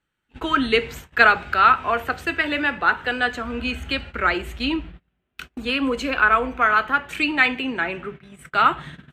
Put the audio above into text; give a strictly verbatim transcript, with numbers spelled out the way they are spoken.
को lip scrub का। और सबसे पहले मैं बात करना चाहूँगी इसके प्राइस की। ये मुझे अराउंड पड़ा था थ्री नाइन्टी नाइन रुपीज़ का।